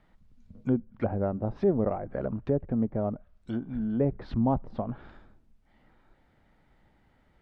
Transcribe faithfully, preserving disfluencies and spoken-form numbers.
nyt lähdetään taas sivuraiteille, mutta tiedätkö mikä on Lex Matson?